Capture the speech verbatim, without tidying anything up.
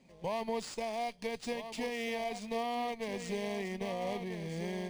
ما مستحق تکی از نان زینبی